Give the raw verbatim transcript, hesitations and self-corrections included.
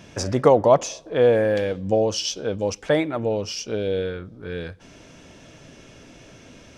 Altså det går godt. Øh, vores, øh, vores plan og vores, øh, øh,